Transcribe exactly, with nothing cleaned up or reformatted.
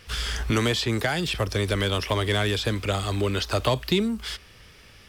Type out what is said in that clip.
Només cinc anys per tenir també doncs, la maquinària sempre en un estat òptim.